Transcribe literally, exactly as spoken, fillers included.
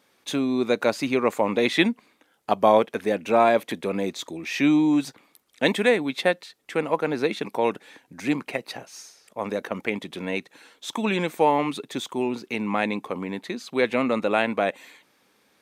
to the Kasihiro Foundation about their drive to donate school shoes. And today we chat to an organization called Dream Catchers on their campaign to donate school uniforms to schools in mining communities. We are joined on the line by